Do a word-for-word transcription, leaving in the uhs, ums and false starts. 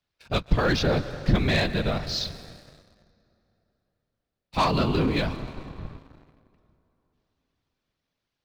of Persia commanded us. Hallelujah.